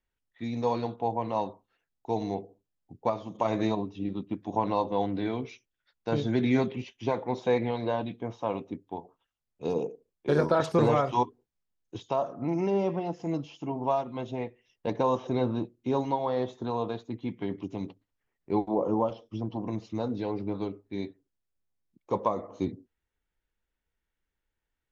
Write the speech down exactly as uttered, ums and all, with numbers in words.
que ainda olham para o Ronaldo como quase o pai deles e do tipo, o Ronaldo é um deus, estás a Sim. ver, e outros que já conseguem olhar e pensar, o tipo, eh, Eu já eu, está a se calhar estorvar. estou, está, nem é bem a cena de estrovar, mas é aquela cena de ele não é a estrela desta equipa, e por exemplo, eu, eu acho que, por exemplo, o Bruno Fernandes é um jogador que, capaz, que